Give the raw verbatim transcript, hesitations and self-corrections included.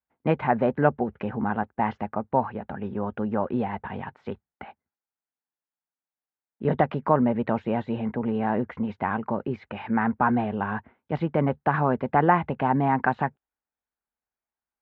Nethän veit loputkin humalat päästä, kun pohjat oli juotu jo iät ajat sitten. Jotakin kolmevitosia siihen tuli ja yksi niistä alkoi iskehmään Pamelaa ja sitten ne tahoit, että lähtekää meidän kanssa